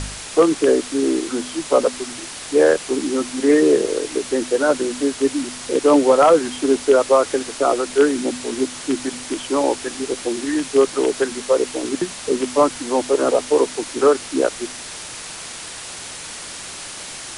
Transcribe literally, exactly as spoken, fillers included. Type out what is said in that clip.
comme qui a été reçu par la police judiciaire pour inaugurer euh, le quinquennat de deux élus. Et donc voilà, je suis resté là-bas quelques temps avec eux, ils m'ont posé toutes les questions auxquelles j'ai répondu, d'autres auxquelles je n'ai pas répondu. Et je pense qu'ils vont faire un rapport au procureur qui a pris.